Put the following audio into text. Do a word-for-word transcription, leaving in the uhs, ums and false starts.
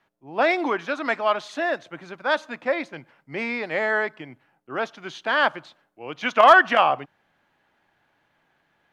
language doesn't make a lot of sense, because if that's the case, then me and Eric and the rest of the staff, it's, well, it's just our job.